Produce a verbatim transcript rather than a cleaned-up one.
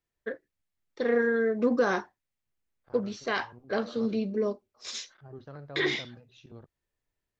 ter- terduga, kok bisa Harusnya kamu langsung kalau di blok. harusnya kan kamu bisa make sure